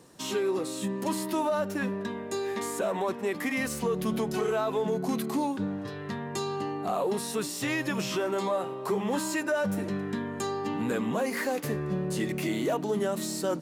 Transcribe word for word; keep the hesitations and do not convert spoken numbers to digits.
Жилось пустувати самотнє крісло тут у правому кутку, а у сусідів вже нема кому сідати. Нема й хати, тільки яблуня в саду.